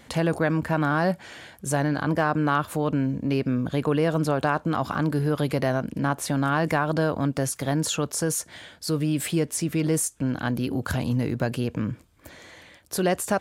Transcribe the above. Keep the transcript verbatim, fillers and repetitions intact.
Telegram-Kanal. Seinen Angaben nach wurden neben regulären Soldaten auch Angehörige der Nationalgarde und des Grenzschutzes sowie vier Zivilisten an die Ukraine übergeben. Zuletzt hat